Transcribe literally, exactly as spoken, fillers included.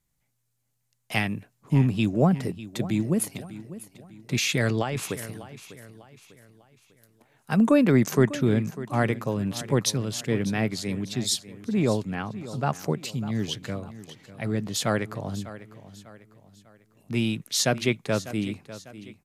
and whom he wanted to be with him, to share life with him. I'm going to refer to an article in Sports Illustrated magazine, which is pretty old now, about fourteen years ago. I read this article, and the subject of the